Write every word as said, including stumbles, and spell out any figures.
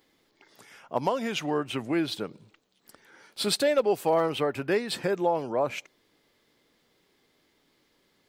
Among his words of wisdom, sustainable farms are today's headlong rush